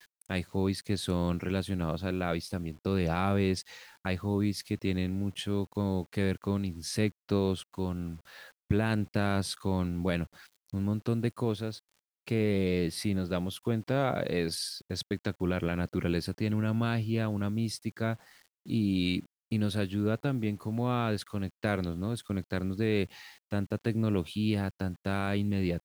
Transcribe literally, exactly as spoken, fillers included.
hay hobbies que son relacionados al avistamiento de aves, hay hobbies que tienen mucho co- que ver con insectos, con plantas, con, bueno, un montón de cosas que si nos damos cuenta es espectacular. La naturaleza tiene una magia, una mística y, y nos ayuda también como a desconectarnos, ¿no? Desconectarnos de tanta tecnología, tanta inmediatez